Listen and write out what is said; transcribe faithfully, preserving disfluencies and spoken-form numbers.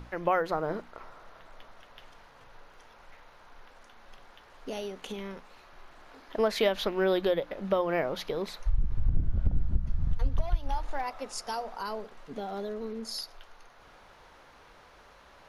And bars on it. Yeah, you can't. Unless you have some really good bow and arrow skills. I'm going up where I could scout out the other ones.